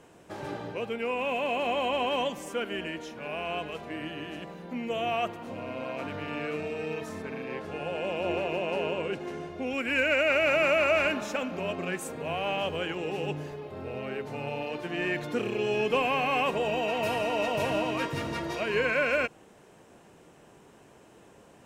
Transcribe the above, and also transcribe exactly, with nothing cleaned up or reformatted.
Поднялся величаво ты над Пальмиус рекой, увенчан доброй славою твой подвиг трудовой.